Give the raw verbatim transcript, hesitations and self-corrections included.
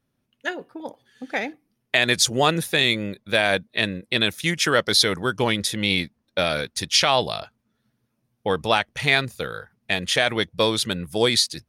Oh, cool. Okay. And it's one thing that, and in a future episode, we're going to meet uh, T'Challa or Black Panther, and Chadwick Boseman voiced